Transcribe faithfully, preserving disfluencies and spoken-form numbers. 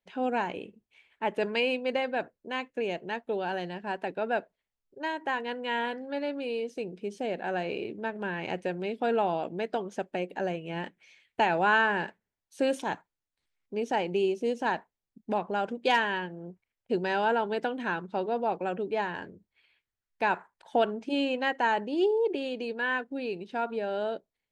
เท่าไหร่ อาจจะไม่ ไม่ได้แบบน่าเกลียด น่ากลัวอะไรนะคะ แต่ก็แบบหน้าตางั้น ๆ ไม่ได้มีสิ่งพิเศษอะไรมากมาย อาจจะไม่ค่อยหล่อ ไม่ตรงสเปก อะไรอย่างเงี้ย แต่ว่าซื่อสัตย์ นิสัยดี ซื่อสัตย์ บอกเราทุกอย่าง ถึงแม้ว่าเราไม่ต้องถามเขาก็บอกเราทุกอย่าง กับคนที่หน้าตาดี๊ ดี ดีมาก ผู้หญิงชอบเยอะ